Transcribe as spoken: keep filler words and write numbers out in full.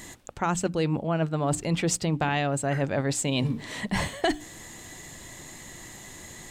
possibly one of the most interesting bios I have ever seen.